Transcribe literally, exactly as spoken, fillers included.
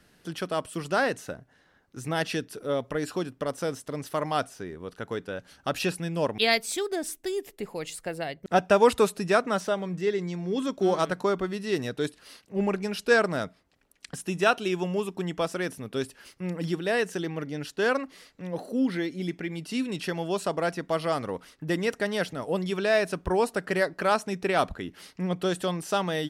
Если что-то обсуждается, значит, происходит процесс трансформации, вот какой-то общественной нормы. И отсюда стыд, ты хочешь сказать? От того, что стыдят на самом деле не музыку, mm-hmm. а такое поведение. То есть у Моргенштерна стыдят ли его музыку непосредственно? То есть является ли Моргенштерн хуже или примитивнее, чем его собратья по жанру? Да нет, конечно, он является просто кря- красной тряпкой. Ну, то есть он самая